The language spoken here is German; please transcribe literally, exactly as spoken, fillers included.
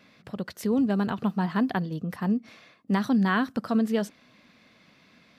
Produktion, wenn man auch noch mal Hand anlegen kann. Nach und nach bekommen sie aus